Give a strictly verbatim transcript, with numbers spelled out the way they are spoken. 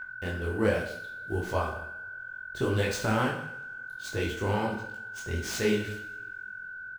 and the rest will follow. Till next time, stay strong, stay safe,